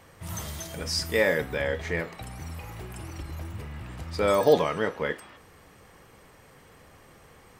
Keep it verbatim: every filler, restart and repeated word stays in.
Kinda scared there, chimp. So, hold on real quick.